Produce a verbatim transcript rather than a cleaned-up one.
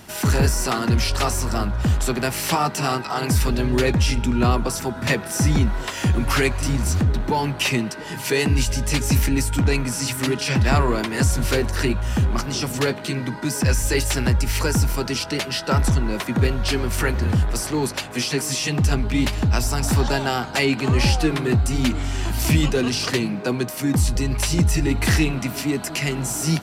Fresse an dem Straßenrand. Sogar dein Vater hat Angst vor dem Rap-G, du laberst vor Pepsin. Im Crack-Deals, du Bonkind. Wenn nicht die Taxi, verlierst du dein Gesicht wie Richard Arrow im Ersten Weltkrieg. Mach nicht auf Rap King, du bist erst sechzehn. Halt die Fresse, vor dir steht ein Staatsgründer wie Benjamin Franklin. Was los? Wie stellst dich hinterm Beat? Hast Angst vor deiner eigenen Stimme, die widerlich klingt. Damit willst du den Titel kriegen, die wird kein Sieg